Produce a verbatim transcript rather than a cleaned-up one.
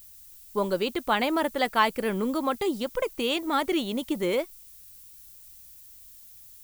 உங்க வீட்டு பனை மரத்துல காய்க்கிற நுங்கு மட்டும் எப்படி தேன் மாதிரி இனிக்குது.